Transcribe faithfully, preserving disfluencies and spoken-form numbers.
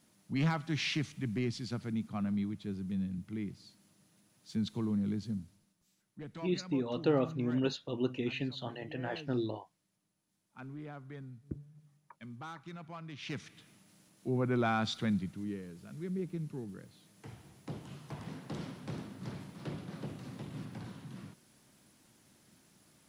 We have to shift the basis of an economy which has been in place since colonialism. He is the author of numerous publications on international law. And we have been embarking upon the shift over the last twenty-two years, and we're making progress.